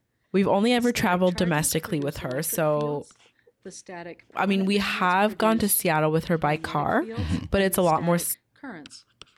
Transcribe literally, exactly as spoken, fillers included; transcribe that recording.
We've only ever traveled domestically with her, so the static. I mean, we have gone to Seattle with her by car, but it's a lot more currents.